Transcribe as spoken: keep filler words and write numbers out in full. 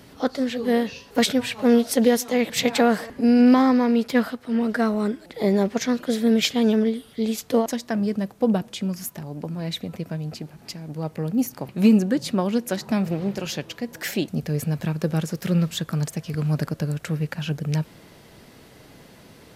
O tym, żeby właśnie przypomnieć sobie o starych przyjaciołach. Mama mi trochę pomagała na początku z wymyśleniem li listu. Coś tam jednak po babci mu zostało, bo moja świętej pamięci babcia była polonistką, więc być może coś tam w nim troszeczkę tkwi. I to jest naprawdę bardzo trudno przekonać takiego młodego tego człowieka, żeby na